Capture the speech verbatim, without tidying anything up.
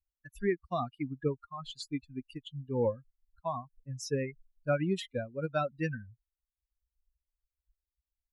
At three o'clock he would go cautiously to the kitchen door, cough, and say, "Daryushka, what about dinner?"